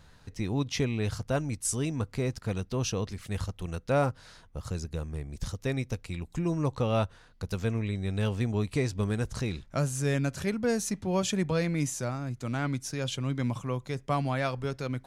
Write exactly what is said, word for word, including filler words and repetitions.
תיעוד של חתן מצרי מכה את כלתו שעות לפני חתונתה, ואחרי זה גם מתחתן איתה, כאילו כלום לא קרה. כתבנו לענייני ערבים רועי קייס, במה נתחיל? אז נתחיל בסיפורו של אברהים עיסא, העיתונאי המצרי השנוי במחלוקת. פעם הוא היה הרבה יותר מקובל.